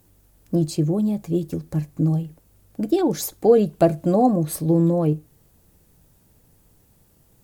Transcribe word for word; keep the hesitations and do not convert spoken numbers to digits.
Ничего не ответил портной. Где уж спорить портному с луной?